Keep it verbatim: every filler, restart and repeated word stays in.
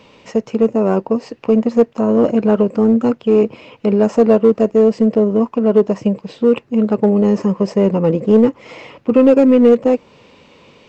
Ese Chile Tabacos fue interceptado en la rotonda que enlaza la ruta T doscientos dos con la ruta cinco Sur en la comuna de San José de la Mariquina por una camioneta